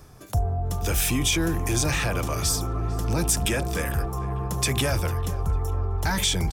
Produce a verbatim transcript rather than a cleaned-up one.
The future is ahead of us. Let's get there. Together. Action